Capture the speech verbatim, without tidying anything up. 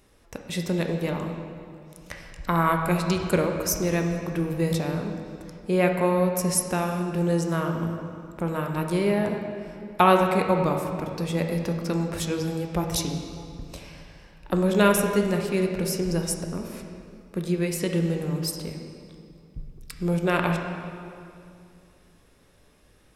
že to neudělá. A každý krok směrem k důvěře je jako cesta do neznáma, plná naděje, ale taky obav, protože i to k tomu přirozeně patří. A možná se teď na chvíli prosím zastav, podívej se do minulosti. Možná až